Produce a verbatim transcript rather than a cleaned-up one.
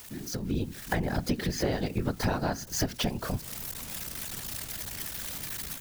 sowie eine Artikelserie über Taras Schewtschenko.